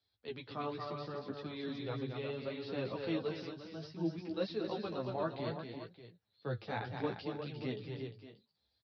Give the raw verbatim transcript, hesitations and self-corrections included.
maybe Conley sticks around for two years. You got McDaniels, like you said. Okay, let's let's see what we let's just open the market for Cat. What can we get?